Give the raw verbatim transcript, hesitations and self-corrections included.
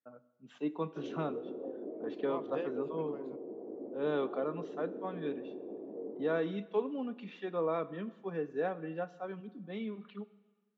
Não sei quantos anos. Acho que é, Uma tá década e fazendo. coisa. É, o cara não sai do Palmeiras. E aí todo mundo que chega lá, mesmo se for reserva, eles já sabem muito bem o que o